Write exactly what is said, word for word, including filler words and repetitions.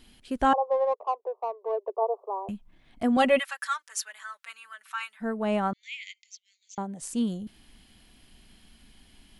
She thought of the little compass on board the Butterfly and wondered if a compass would help anyone find her way on land as well as on the sea.